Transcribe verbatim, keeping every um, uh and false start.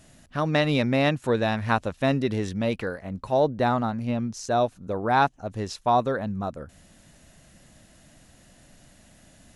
How many a man for them hath offended his Maker, and called down on himself the wrath of his father and mother.